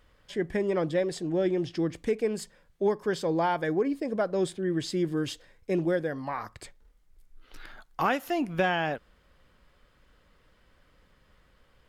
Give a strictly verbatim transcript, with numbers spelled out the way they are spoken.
your opinion on Jameson Williams, George Pickens, or Chris Olave? What do you think about those three receivers and where they're mocked? I think that